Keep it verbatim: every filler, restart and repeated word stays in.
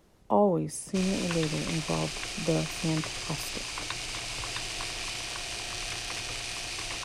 always, sooner or later, involved the fantastic.